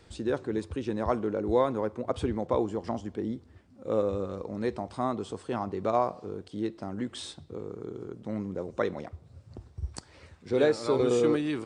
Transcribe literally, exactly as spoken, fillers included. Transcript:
Je considère que l'esprit général de la loi ne répond absolument pas aux urgences du pays. Euh, on est en train de s'offrir un débat euh, qui est un luxe euh, dont nous n'avons pas les moyens. Je laisse... Alors, euh, Monsieur Maillet,